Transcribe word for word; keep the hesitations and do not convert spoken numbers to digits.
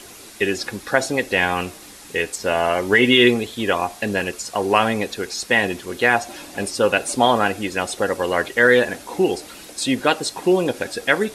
it is compressing it down, it's uh, radiating the heat off, and then it's allowing it to expand into a gas, and so that small amount of heat is now spread over a large area and it cools. So you've got this cooling effect. So every